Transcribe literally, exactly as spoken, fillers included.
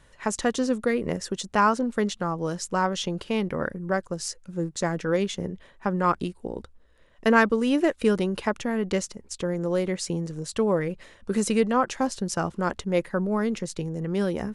has touches of greatness which a thousand French novelists, lavishing candor and reckless of exaggeration, have not equaled. And I believe that Fielding kept her at a distance during the later scenes of the story, because he could not trust himself not to make her more interesting than Amelia.